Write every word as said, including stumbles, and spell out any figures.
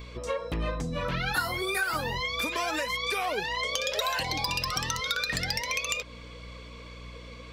Oh no! Come on, let's go! Run!